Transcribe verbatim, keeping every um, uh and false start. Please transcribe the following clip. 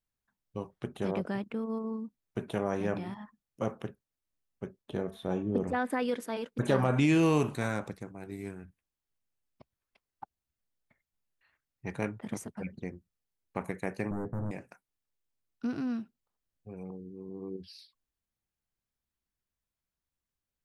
Oh, pecel apa? Gado-gado, Pecel ayam. ada Ah, pe- pecel sayur. pecel sayur, sayur Pecel pecel. Madiun, Kak. Pecel Madiun. Ya kan? Terus Pakai apa? kacang. Pakai kacang ya. Mm-mm. Terus